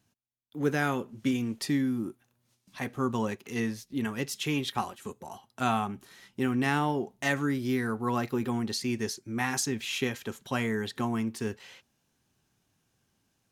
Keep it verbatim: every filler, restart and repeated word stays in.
without being too hyperbolic, is, you know, it's changed college football. Um, you know, now every year we're likely going to see this massive shift of players going to